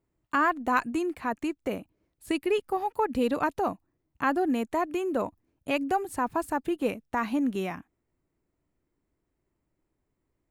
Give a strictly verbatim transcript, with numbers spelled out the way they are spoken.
ᱟᱨ ᱫᱟᱜ ᱫᱤᱱ ᱠᱷᱟᱹᱛᱤᱨ ᱛᱮ ᱥᱤᱠᱬᱤᱡ ᱠᱚᱦᱚᱸ ᱠᱚ ᱰᱷᱮᱨᱚᱜᱼᱟ ᱛᱚ, ᱟᱫᱚ ᱱᱮᱛᱟᱨ ᱫᱤᱱ ᱫᱚ ᱮᱠᱫᱚᱢ ᱥᱟᱯᱷᱟ ᱥᱟᱯᱷᱤ ᱜᱮ ᱛᱟᱦᱮᱱ ᱜᱮᱭᱟ ᱾